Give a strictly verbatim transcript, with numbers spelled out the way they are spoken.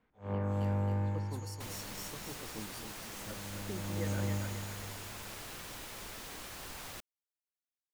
soixante-six.